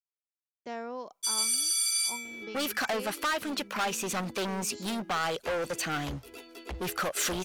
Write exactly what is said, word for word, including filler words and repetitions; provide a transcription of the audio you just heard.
We've cut over five hundred prices on things you buy all the time. We've cut free